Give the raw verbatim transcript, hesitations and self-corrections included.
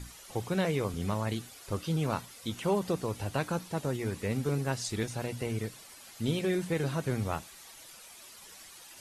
国内を見回り、時には異教徒と戦ったという伝聞が記されている。ニール・ウフェルハトゥンは、